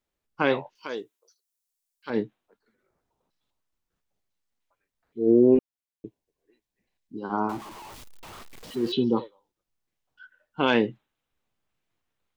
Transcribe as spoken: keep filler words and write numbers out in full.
はい、はい、はい。おー、いやー、青春だ。はい。